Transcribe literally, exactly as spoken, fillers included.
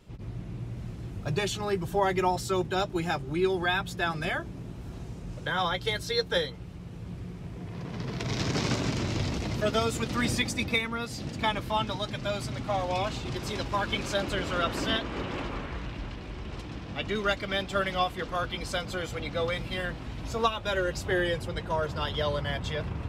Additionally, before I get all soaped up, we have wheel wraps down there. But now I can't see a thing. For those with three sixty cameras, it's kind of fun to look at those in the car wash. You can see the parking sensors are upset. I do recommend turning off your parking sensors when you go in here. It's a lot better experience when the car is not yelling at you.